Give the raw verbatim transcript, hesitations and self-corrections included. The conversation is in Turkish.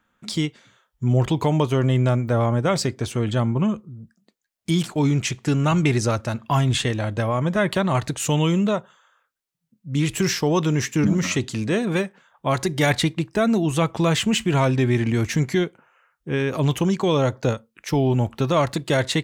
Ki Mortal Kombat örneğinden devam edersek de söyleyeceğim bunu. İlk oyun çıktığından beri zaten aynı şeyler devam ederken artık son oyunda bir tür şova dönüştürülmüş şekilde ve artık gerçeklikten de uzaklaşmış bir halde veriliyor. Çünkü e, anatomik olarak da çoğu noktada artık gerçek